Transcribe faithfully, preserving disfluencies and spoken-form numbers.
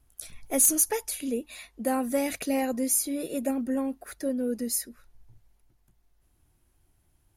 Elles sont spatulées d'un vert clair dessus et d'un blanc coutonneux dessous.